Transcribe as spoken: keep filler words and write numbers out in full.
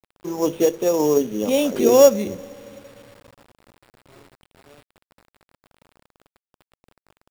você até hoje. Quem rapaz. Que ouve?